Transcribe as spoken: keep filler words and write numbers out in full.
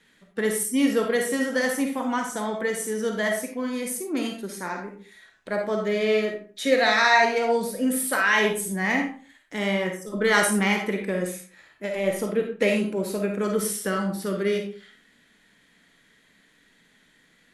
Preciso, eu preciso dessa informação, eu preciso desse conhecimento, sabe? Para poder tirar aí os insights, né? É, sobre as métricas, é, sobre o tempo, sobre produção, sobre